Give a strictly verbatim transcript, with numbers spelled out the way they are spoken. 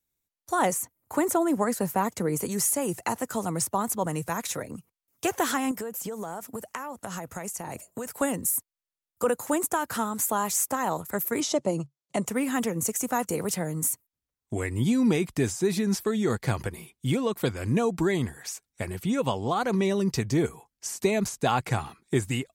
Plus, Quince only works with factories that use safe, ethical, and responsible manufacturing. Get the high-end goods you'll love without the high price tag with Quince. Go to quince.com slash style for free shipping and three sixty-five day returns. When you make decisions for your company, you look for the no-brainers. And if you have a lot of mailing to do, Stamps dot com is the